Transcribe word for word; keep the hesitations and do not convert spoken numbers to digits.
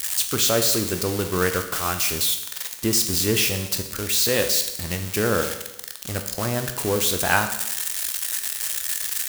It's precisely the deliberate or conscious disposition to persist and endure in a planned course of act.